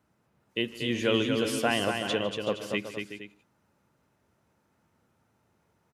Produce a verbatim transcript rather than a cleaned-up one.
It's usually the sign of genotoxic.